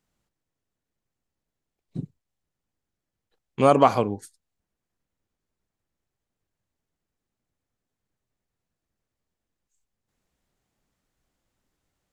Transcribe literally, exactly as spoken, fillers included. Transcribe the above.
من اربع حروف.